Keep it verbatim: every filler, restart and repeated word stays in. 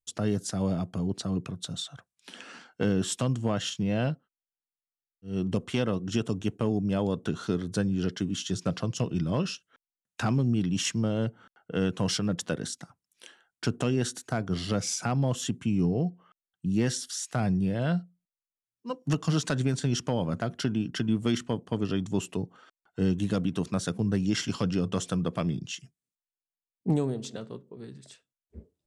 dostaje całe A P U, cały procesor. Stąd właśnie dopiero, gdzie to G P U miało tych rdzeni rzeczywiście znaczącą ilość, tam mieliśmy tą szynę czterysta. Czy to jest tak, że samo C P U jest w stanie no, wykorzystać więcej niż połowę, tak? Czyli, czyli wyjść po, powyżej dwieście gigabitów na sekundę, jeśli chodzi o dostęp do pamięci? Nie umiem ci na to odpowiedzieć.